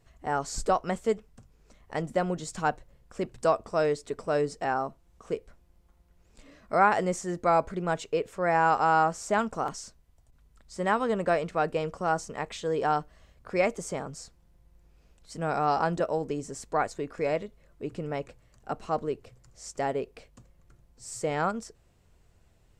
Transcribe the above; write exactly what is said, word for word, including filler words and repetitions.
our stop method, and then we'll just type clip.close to close our clip. Alright, and this is uh, pretty much it for our uh, sound class. So now we're going to go into our game class and actually uh, create the sounds. So now, uh, under all these uh, sprites we created, we can make a public static sound.